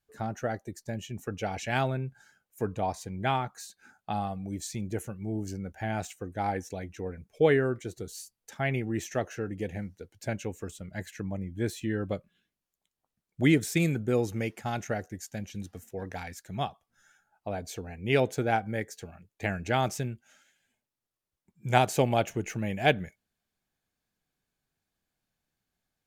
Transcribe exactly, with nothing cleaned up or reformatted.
contract extension for Josh Allen, for Dawson Knox. Um, we've seen different moves in the past for guys like Jordan Poyer, just a tiny restructure to get him the potential for some extra money this year. But we have seen the Bills make contract extensions before guys come up. I'll add Siran Neal to that mix, Taron Johnson. Not so much with Tremaine Edmunds.